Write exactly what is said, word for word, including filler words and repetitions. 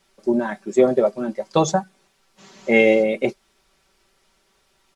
vacuna, exclusivamente vacuna antiaftosa. Eh,